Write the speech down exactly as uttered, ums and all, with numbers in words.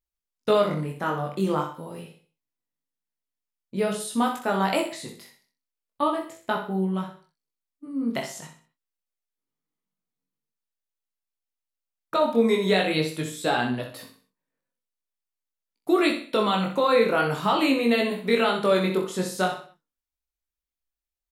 Tornitalo ilakoi. Jos matkalla eksyt, olet takuulla mm, tässä. Kaupungin järjestyssäännöt. Kurittoman koiran haliminen virantoimituksessa.